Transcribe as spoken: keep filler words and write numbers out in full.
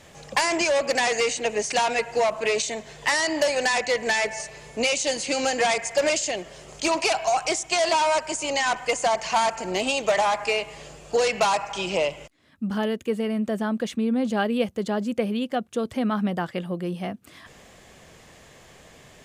and the Organization of Islamic Cooperation and the United Nations Human Rights Commission, क्योंकि इसके अलावा किसी ने आपके साथ हाथ नहीं बढ़ा के कोई बात की है। भारत के ज़ेर इंतज़ाम कश्मीर में जारी एहतजाजी तहरीक अब चौथे माह में दाखिल हो गई है।